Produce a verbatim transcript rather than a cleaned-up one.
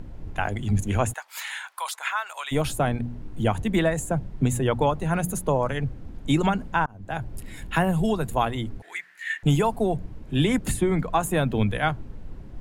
Tämä ihmiset vihaa sitä. Koska hän oli jossain jahtibileissä, missä joku otti hänestä storyin ilman ääntä. Hänen huulet vaan liikkui. Niin joku lip-sync-asiantuntija